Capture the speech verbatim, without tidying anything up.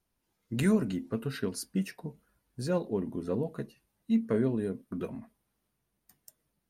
Георгий потушил спичку, взял Ольгу за локоть и повел ее к дому.